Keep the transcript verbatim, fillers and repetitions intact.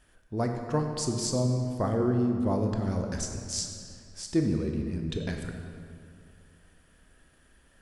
like drops of some fiery, volatile essence, stimulating him to effort.